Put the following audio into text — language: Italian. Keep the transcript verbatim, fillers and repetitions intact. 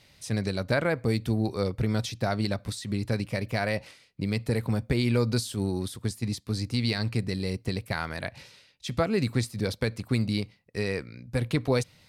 della Terra, e poi tu eh, prima citavi la possibilità di caricare, di mettere come payload su, su questi dispositivi anche delle telecamere. Ci parli di questi due aspetti, quindi eh, perché può essere